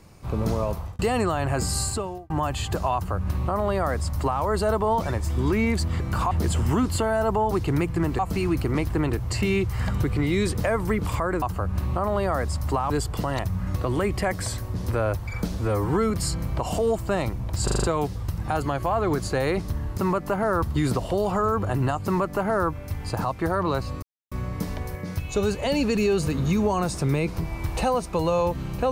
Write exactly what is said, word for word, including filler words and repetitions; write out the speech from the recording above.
in the world. Dandelion has so much to offer. Not only are its flowers edible and its leaves, its roots are edible. We can make them into coffee, we can make them into tea. We can use every part of the offer. Not only are its flowers, this plant, the latex, the, the roots, the whole thing. So, as my father would say, nothing but the herb. Use the whole herb and nothing but the herb. So help your herbalist. So if there's any videos that you want us to make, tell us below. Tell